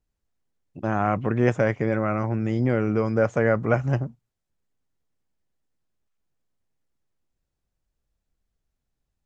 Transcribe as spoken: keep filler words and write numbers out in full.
Ah, porque ya sabes que mi hermano es un niño, él de dónde va a sacar plata.